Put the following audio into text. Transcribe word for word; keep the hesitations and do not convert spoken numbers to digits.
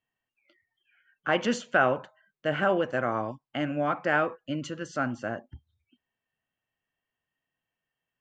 I just felt the hell with it all and walked out into the sunset.